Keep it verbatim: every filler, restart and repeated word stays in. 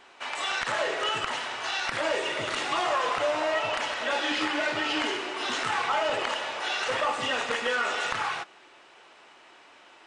Allez, c'est parti, c'est bien.